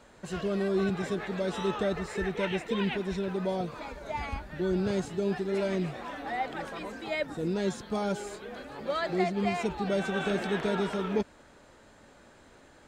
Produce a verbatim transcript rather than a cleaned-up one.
It one now intercepted by the title, so the title still in possession of the ball. Going nice down to the line. It's a nice pass. It's been intercepted by the title, so the title.